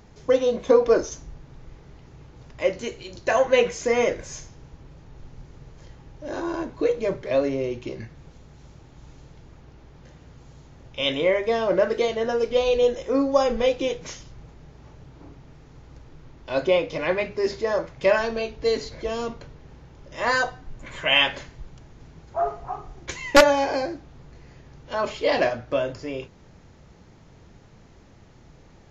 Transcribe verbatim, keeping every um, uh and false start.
Friggin' Koopas. It, it don't make sense. Ah, quit your belly aching. And here we go. Another gain, another gain, and ooh, I make it. Okay, can I make this jump? Can I make this jump? Ow, crap. Oh, shut up, Bugsy.